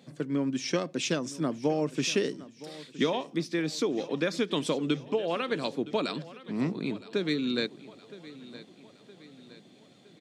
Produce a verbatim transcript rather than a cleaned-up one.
med om du köper tjänsterna var för sig. Ja, visst är det så. Och dessutom så om du bara vill ha fotbollen mm. och inte vill